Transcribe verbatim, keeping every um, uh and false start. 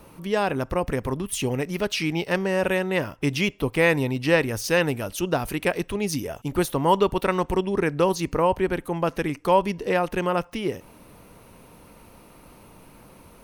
avviare la propria produzione di vaccini M R N A. Egitto, Kenya, Nigeria, Senegal, Sudafrica e Tunisia. In questo modo potranno produrre dosi proprie per combattere il Covid e altre malattie.